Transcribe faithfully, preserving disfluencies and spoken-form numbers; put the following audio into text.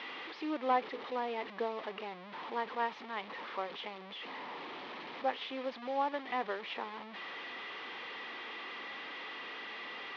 She would like to play at Go again, like last night, for a change. But she was more than ever shy.